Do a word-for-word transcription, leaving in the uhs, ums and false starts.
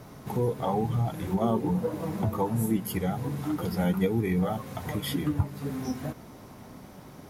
ko awuha iwabo bakawumubikira akazajya awureba akishima